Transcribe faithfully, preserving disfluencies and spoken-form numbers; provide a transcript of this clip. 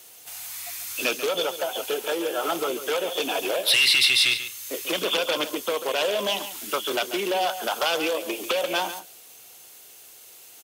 En el peor de los casos, usted está ahí hablando del peor escenario, ¿eh? Sí, sí, sí, sí. Siempre se va a transmitir todo por A M, entonces la pila, la radio, linterna,